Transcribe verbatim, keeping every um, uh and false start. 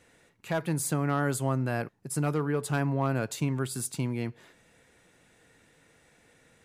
Captain Sonar is one that, it's another real-time one, a team versus team game.